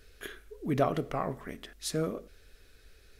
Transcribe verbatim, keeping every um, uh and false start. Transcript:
without a power grid. So